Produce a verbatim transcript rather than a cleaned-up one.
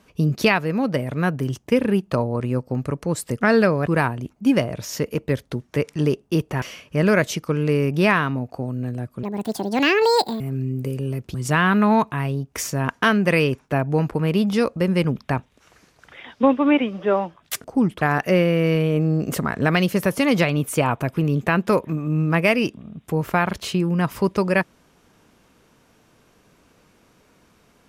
in chiave moderna del territorio, con proposte allora culturali diverse e per tutte le età. E allora ci colleghiamo con la collaboratrice regionale ehm, del Pisano, Aixa Andretta. Buon pomeriggio, benvenuta. Buon pomeriggio. Cultura, eh, insomma la manifestazione è già iniziata, quindi intanto magari può farci una fotografia